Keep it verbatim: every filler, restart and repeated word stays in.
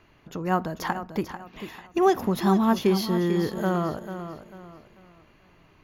主要的产地。因为苦橙花其实呃